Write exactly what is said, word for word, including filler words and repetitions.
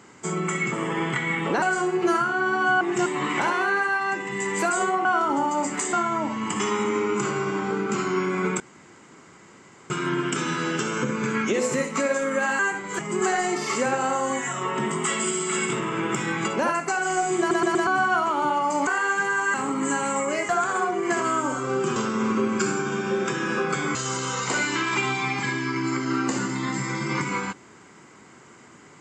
No, no, no, I don't know. You stick around to make sure. I don't know, I don't know, we don't know.